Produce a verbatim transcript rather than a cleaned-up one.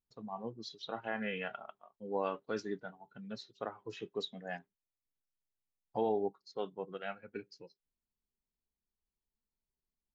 معلومات، بس بصراحة يعني هو كويس جدا. هو كان نفسه بصراحة يخش القسم ده يعني. هو واقتصاد برضه، لأن أنا بحب الاقتصاد.